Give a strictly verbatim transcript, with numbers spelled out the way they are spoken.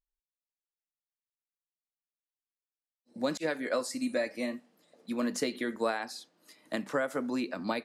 Once you have your L C D back in, you want to take your glass and preferably a micro